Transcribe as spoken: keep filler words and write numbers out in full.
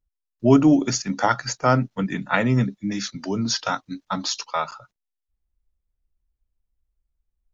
Urdu ist in Pakistan und in einigen indischen Bundesstaaten Amtssprache.